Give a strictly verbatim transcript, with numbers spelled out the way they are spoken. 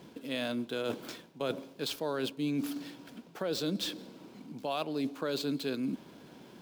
And uh, but as far as being present, bodily present, and